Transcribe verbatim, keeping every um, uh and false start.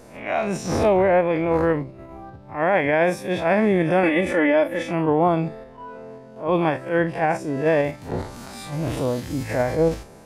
God, this is so weird. I have like no room. Alright, guys. Fish, I haven't even done an intro yet. Fish number one. That was my third cast of the day. So much to like keep track of.